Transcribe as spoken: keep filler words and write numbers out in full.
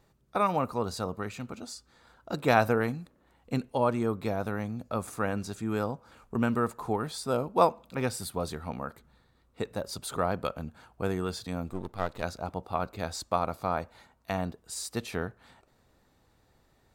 I don't want to call it a celebration, but just a gathering, an audio gathering of friends, if you will. Remember, of course, though, well, I guess this was your homework. Hit that subscribe button, whether you're listening on Google Podcasts, Apple Podcasts, Spotify, and Stitcher.